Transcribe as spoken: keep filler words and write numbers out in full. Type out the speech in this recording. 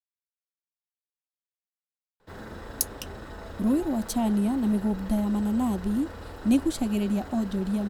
Rũĩ rwa Chania na mĩgũnda ya mananathi nĩigucagĩrĩria onjoria